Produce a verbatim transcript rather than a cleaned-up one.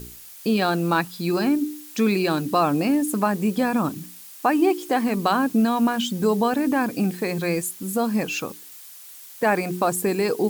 ایان مکیوئن، جولیان بارنز و دیگران و یک دهه بعد نامش دوباره در این فهرست ظاهر شد. در این فاصله او